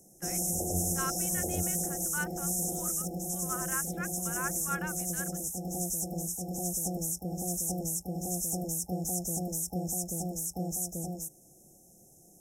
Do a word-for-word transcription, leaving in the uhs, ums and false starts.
तापी नदी में खसबा सँ पूर्व ओ महाराष्ट्रक मराठवाड़ा विदर्भ